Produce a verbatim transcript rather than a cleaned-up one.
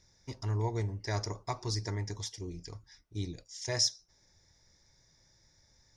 hanno luogo in un teatro appositamente costruito, il Thesp